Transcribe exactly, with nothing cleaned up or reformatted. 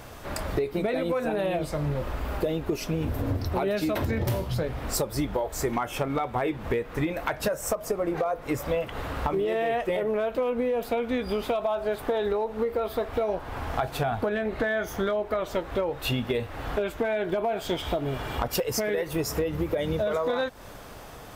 देखिए बिल्कुल नया समझो, कहीं कुछ नहीं। तो ये सब्जी बॉक्स है, सब्जी बॉक्स है माशाल्लाह भाई बेहतरीन। अच्छा सबसे बड़ी बात इसमें हम ये, ये देखते हैं इन्वर्टर भी है सर जी। दूसरा बात इस पे लॉक भी कर सकते हो। अच्छा कूलिंग टेस्ट लो कर सकते हो। ठीक है, इस पे डबल सिस्टम है। अच्छा स्क्रैच भी स्क्रैच भी कहीं नहीं पड़ा हुआ।